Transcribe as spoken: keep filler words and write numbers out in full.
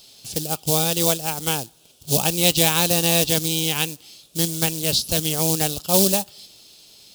في الأقوال والأعمال، وأن يجعلنا جميعا ممن يستمعون القول